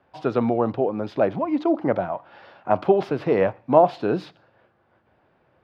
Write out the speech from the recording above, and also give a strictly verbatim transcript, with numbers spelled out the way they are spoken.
masters are more important than slaves. What are you talking about? And Paul says here, masters,